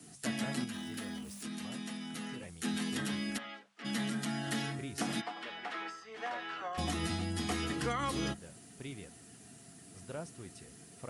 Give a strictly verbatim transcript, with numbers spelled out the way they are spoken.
Стакане зеленого стекла и керамической. Криса. Привет. Здравствуйте.